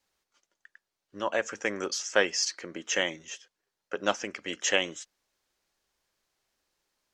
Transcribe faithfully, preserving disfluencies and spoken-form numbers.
Not everything that's faced can be changed, but nothing can be changed.